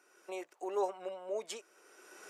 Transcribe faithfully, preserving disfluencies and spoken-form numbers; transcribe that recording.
Ini uluh memuji